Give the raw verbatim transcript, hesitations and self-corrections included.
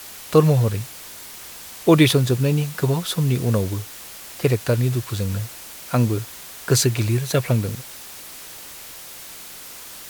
Actor महरै, addition जोबनायनि गोबाव समनि उनावबो केरेक्टारनि दुखुजोंनो आंबो गोसो गिलिर जाफ्लांदोंमोन।